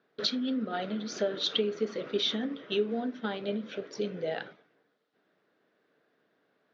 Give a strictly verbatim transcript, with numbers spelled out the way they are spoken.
Searching in binary search trees is efficient, you won't find any fruits in there.